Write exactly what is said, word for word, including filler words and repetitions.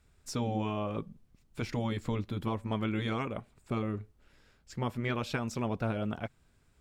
så uh, förstår ju fullt ut varför man väljer att göra det. För ska man förmedla känslan av att det här är en